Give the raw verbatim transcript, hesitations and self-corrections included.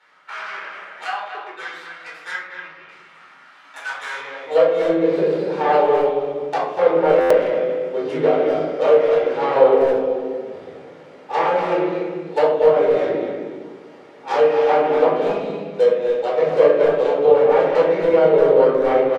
What this is how a play with you guys, right? Like how I love what I do. I, I'm lucky that, like I said, that little boy, I think I would have worked right.